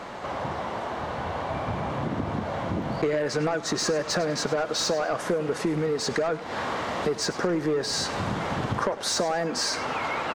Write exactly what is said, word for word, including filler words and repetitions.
Yeah, there's a notice there telling us about the site I filmed a few minutes ago. It's a previous crop science